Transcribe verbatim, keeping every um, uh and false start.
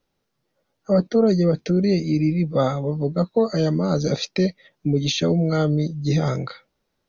Abaturage baturiye iri riba bavuga ko aya mazi afite umugisha w'Umwami Gihanga.